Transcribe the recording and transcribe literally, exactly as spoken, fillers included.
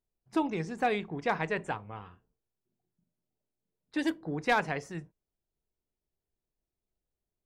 重点是在于股价还在涨嘛，就是股价才是